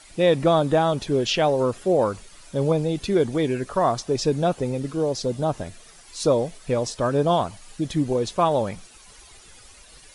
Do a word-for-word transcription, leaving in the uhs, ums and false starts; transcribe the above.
They had gone down to a shallower ford, and when they two had waded across, they said nothing, and the girl said nothing. So Hale started on, the two boys following.